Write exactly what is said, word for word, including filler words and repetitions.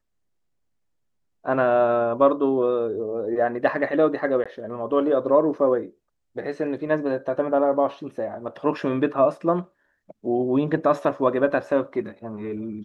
انا برضو آه، يعني دي حاجه حلوه ودي حاجه وحشه، يعني الموضوع ليه اضرار وفوائد. بحيث ان في ناس بتعتمد على اربعة وعشرين ساعه ما تخرجش من بيتها اصلا، و- ويمكن تاثر في واجباتها بسبب كده. يعني